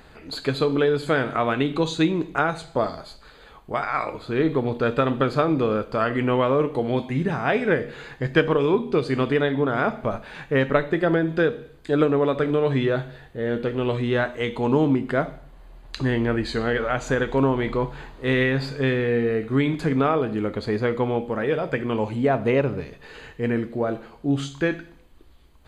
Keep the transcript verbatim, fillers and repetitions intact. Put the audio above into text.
¿Qué son bladeless fan? Abanicos sin aspas. Wow, sí, como ustedes estarán pensando, esto es algo innovador. ¿Cómo tira aire este producto si no tiene alguna aspa? Eh, prácticamente es lo nuevo de la tecnología, eh, tecnología económica. En adición a ser económico, es eh, Green Technology, lo que se dice como por ahí, la tecnología verde, en el cual usted